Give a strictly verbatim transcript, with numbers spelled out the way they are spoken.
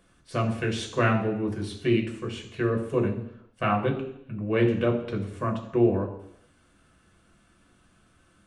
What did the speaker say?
Some fish scrambled with his feet for secure footing, found it, and waded up to the front door.